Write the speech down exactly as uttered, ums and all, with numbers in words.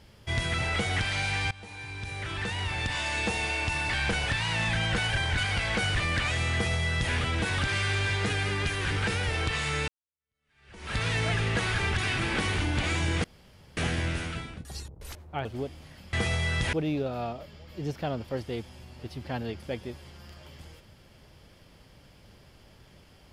All right, what, what do you, uh, is this kind of the first day that you kind of expected?